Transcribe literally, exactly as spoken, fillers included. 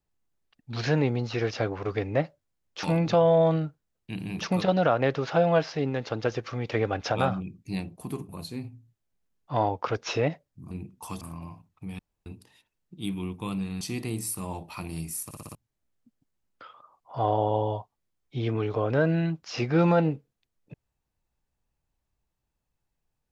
무슨 의미인지를 잘 모르겠네? 어, 충전, 음, 음, 그, 충전을 안 해도 사용할 수 있는 전자제품이 되게 아, 많잖아. 그냥 코드로 거지? 어, 그렇지. 음, 거잖아. 그러면 이 물건은 실에 있어, 방에 있어. 어, 이 물건은 지금은